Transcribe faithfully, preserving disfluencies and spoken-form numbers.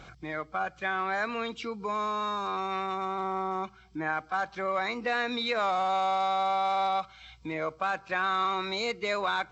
Meu patrão é muito bom, minha patroa ainda é melhor. Meu patrão me deu a